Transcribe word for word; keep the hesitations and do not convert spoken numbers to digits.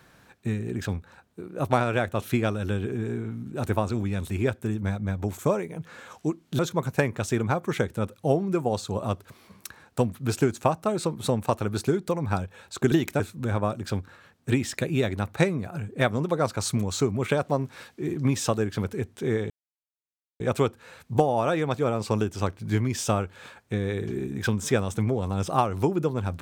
eh, liksom, att man har räknat fel eller eh, att det fanns oegentligheter med, med bokföringen. Och då ska man kan tänka sig i de här projekten att om det var så att de beslutsfattare som, som fattade beslut om de här skulle likna behöva liksom riska egna pengar, även om det var ganska små summor, så att man missade liksom ett, ett eh, jag tror att bara genom att göra en sån liten sak, du missar eh, liksom senaste månadens arvode om den här